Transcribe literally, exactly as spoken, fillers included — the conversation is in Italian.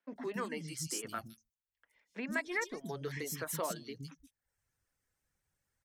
in cui non esisteva. Vi immaginate un mondo senza soldi?